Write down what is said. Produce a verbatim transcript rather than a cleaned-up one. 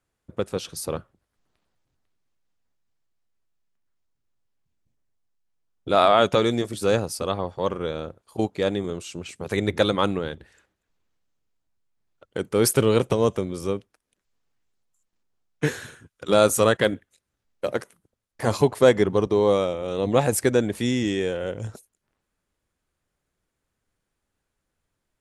بات فشخ الصراحه. لا عاد تقول مفيش زيها الصراحه، وحوار آه، اخوك يعني مش مش محتاجين نتكلم عنه يعني. التويستر من غير طماطم بالظبط. لا الصراحه كان أكتر. اخوك فاجر برضو هو. انا ملاحظ كده ان في آه،